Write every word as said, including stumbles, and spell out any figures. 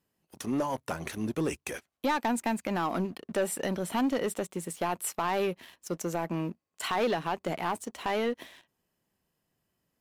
oder nachdenken und überlegen. Ja, ganz, ganz genau. Und das Interessante ist, dass dieses Jahr zwei sozusagen Teile hat. Der erste Teil